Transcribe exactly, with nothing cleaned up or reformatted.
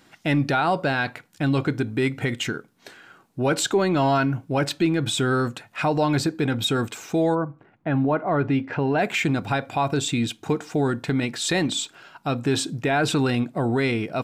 and dial back and look at the big picture. What's going on? What's being observed? How long has it been observed for? And what are the collection of hypotheses put forward to make sense of this dazzling array of